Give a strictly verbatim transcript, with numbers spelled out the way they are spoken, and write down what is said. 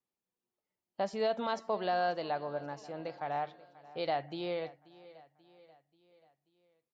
La ciudad más poblada de la gobernación de Harar era Dire.